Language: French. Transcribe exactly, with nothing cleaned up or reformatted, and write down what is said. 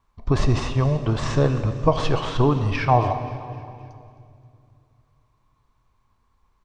possession de celles de Port-sur-Saône et Champvans.